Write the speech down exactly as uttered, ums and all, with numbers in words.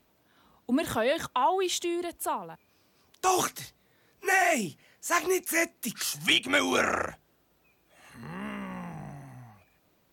Und wir können euch alle Steuern zahlen. Tochter! Nein! Sag nicht sättig! Schweig mir!